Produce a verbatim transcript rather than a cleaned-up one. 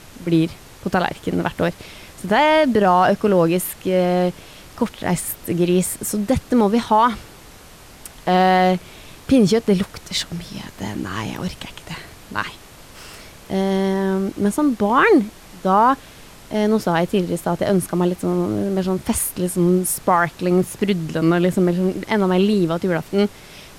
blir på tallerkenen hvert år. Så det er bra økologisk eh, kortreist gris, så dette må vi ha. Eh, pinnekjøtt, det lukter så mye, det, nei, jeg orker ikke det, nei. Eh, men som barn, da, eh, nå sa jeg tidligere i sted at jeg ønsket meg litt sånn, mer sånn festlig, sånn sparkling, sprudlende, liksom, mer sånn, enda mer livet til julaften.